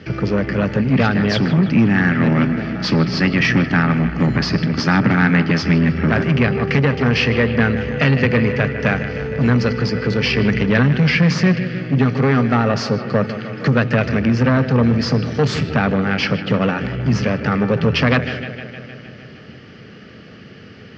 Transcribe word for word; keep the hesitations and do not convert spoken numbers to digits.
Szólt Iránról, szólt az Egyesült Államokról, beszéltünk az Ábrahám egyezményekről. Tehát igen, a kegyetlenség egyben elidegenítette a nemzetközi közösségnek egy jelentős részét, ugyanakkor olyan válaszokat követelt meg Izraeltől, ami viszont hosszú távon áshatja alá Izrael támogatottságát.